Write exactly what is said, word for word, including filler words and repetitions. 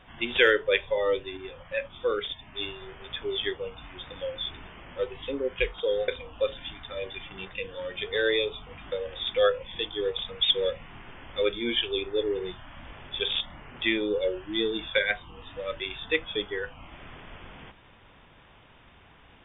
these are by far the, uh, at first, the, the tools you're going to use the most. Are the single pixel, plus a few times if you need to in larger areas. If I want to start a figure of some sort, I would usually literally just do a really fast and sloppy stick figure